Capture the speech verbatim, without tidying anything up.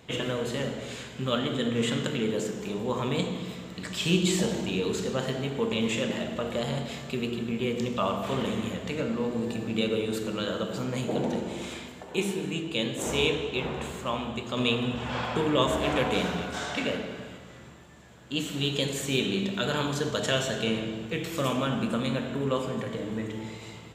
है उसे knowledge generation तक ले जा सकती है, वो हमें खींच सकती है, उसके पास इतनी पोटेंशियल है। पर क्या है कि विकिपीडिया इतनी पावरफुल नहीं है, ठीक है। लोग विकिपीडिया का यूज़ करना ज़्यादा पसंद नहीं करते। If we can save it from becoming tool of entertainment, ठीक है। If we can save it, अगर हम उसे बचा सकें, it from becoming a tool of entertainment,